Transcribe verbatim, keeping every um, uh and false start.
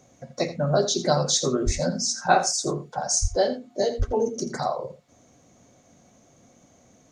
Technological solutions have surpassed the, the political.